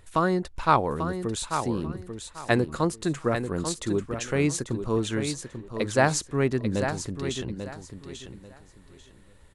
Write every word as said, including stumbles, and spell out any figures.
Defiant power in the first scene, and the constant reference to it betrays the composer's exasperated mental condition.